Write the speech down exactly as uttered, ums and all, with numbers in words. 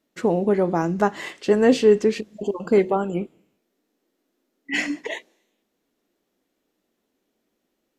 宠物或者玩伴，真的是就是那种可以帮你。